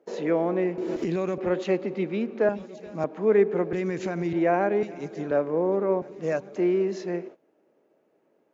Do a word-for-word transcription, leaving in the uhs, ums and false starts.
i loro progetti di vita, ma pure i problemi familiari e di lavoro, le attese.